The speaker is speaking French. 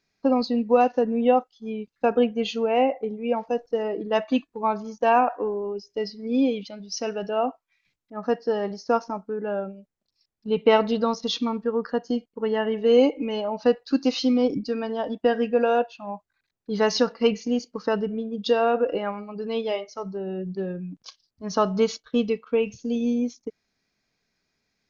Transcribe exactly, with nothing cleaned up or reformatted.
dans une boîte à New York qui fabrique des jouets et lui en fait euh, il applique pour un visa aux États-Unis et il vient du Salvador et en fait euh, l'histoire c'est un peu le, il est perdu dans ses chemins bureaucratiques pour y arriver mais en fait tout est filmé de manière hyper rigolote genre il va sur Craigslist pour faire des mini-jobs et à un moment donné il y a une sorte de, de une sorte d'esprit de Craigslist